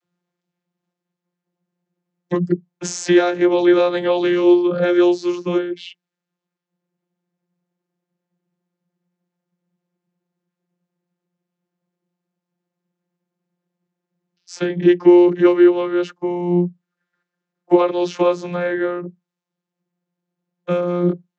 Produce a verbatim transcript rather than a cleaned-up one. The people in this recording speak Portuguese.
Porque se há rivalidade em Hollywood, é deles os dois. Sim, e com, eu vi uma vez com, com o Arnold Schwarzenegger. Uh,